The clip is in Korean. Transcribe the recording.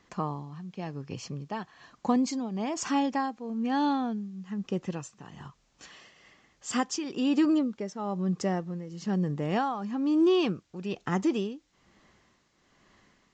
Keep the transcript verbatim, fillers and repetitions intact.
더 함께하고 계십니다. 권진원의 살다 보면 함께 들었어요. 사칠이육 님께서 문자 보내주셨는데요. 현미님, 우리 아들이